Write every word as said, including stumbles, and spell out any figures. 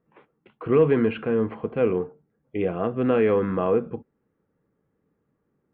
Królowie mieszkają w hotelu, ja wynająłem mały pokój.